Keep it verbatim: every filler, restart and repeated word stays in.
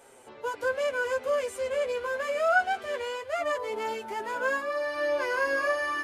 乙女の恋するにも迷うなれなら狙いかなわ